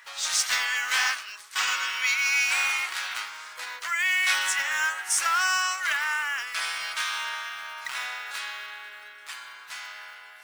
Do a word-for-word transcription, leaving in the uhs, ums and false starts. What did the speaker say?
She's standing right in front of me. Break down, it's alright.